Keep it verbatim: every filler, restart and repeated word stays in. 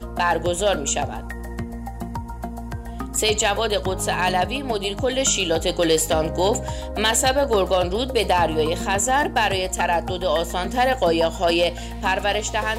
برگزار می شود. سید جواد قدس علوی مدیر کل شیلات گلستان گفت مصب گرگان رود به دریای خزر برای تردد آسانتر قایق‌های پرورش دهنده